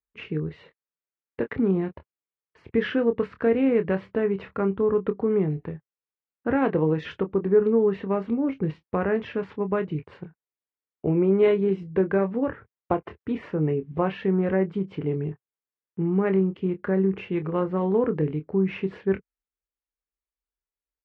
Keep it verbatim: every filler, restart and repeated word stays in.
училась. Так нет. Спешила поскорее доставить в контору документы. Радовалась, что подвернулась возможность пораньше освободиться. У меня есть договор, подписанный вашими родителями. Маленькие колючие глаза лорда ликующе сверкали.